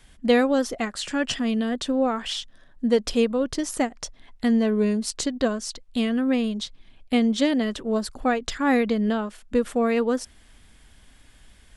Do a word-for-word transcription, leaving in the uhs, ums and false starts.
There was extra china to wash, the table to set, and the rooms to dust and arrange, and Janet was quite tired enough before it was